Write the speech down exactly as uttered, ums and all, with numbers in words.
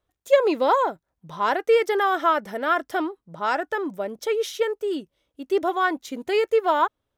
सत्यमिव? भारतीयजनाः धनार्थं भारतं वञ्चयिष्यन्ति इति भवान् चिन्तयति वा?